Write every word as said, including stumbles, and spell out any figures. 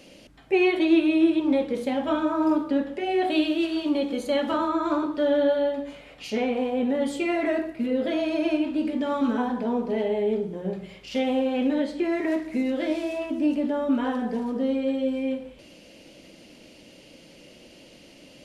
Périne était servante, Périne était servante, chez monsieur le curé, digue dans ma dandaine, chez monsieur le curé, digue dans ma dandaine.